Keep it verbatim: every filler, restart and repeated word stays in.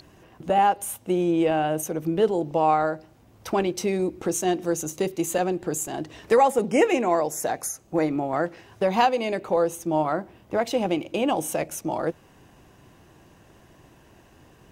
That's the uh, sort of middle bar, twenty-two percent versus fifty-seven percent. They're also giving oral sex way more. They're having intercourse more. They're actually having anal sex more.